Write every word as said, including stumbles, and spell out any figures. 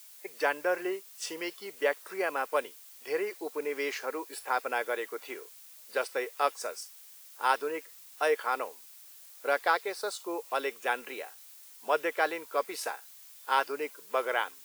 जेन्डरले छिमेकी ब्याक्ट्रियामा पनि धेरै उपनिवेशहरू स्थापना गरेको थियो, जस्तै अक्सस, आधुनिक ऐखानोम र काकेससको अलेक्जान्ड्रिया, मध्यकालीन कपिसा, आधुनिक बगराम।